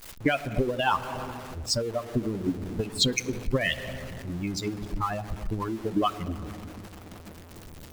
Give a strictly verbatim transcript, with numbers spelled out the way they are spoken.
You got to pull it out and set it up to wound, then search for thread and using to tie up the torn good luck in.